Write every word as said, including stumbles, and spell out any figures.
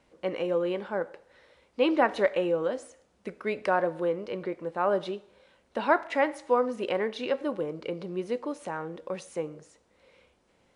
an Aeolian harp. Named after Aeolus, the Greek god of wind in Greek mythology, the harp transforms the energy of the wind into musical sound or sings.